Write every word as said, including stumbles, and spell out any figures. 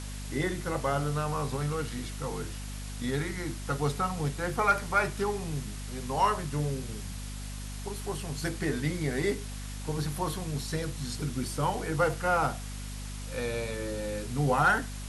Ele trabalha na Amazon em logística hoje. E ele está gostando muito. Ele fala que vai ter um enorme de um, como se fosse um Zeppelin aí, como se fosse um centro de distribuição. Ele vai ficar é, no ar